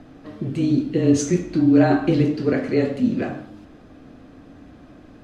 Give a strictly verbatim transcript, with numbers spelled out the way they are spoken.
di eh, scrittura e lettura creativa.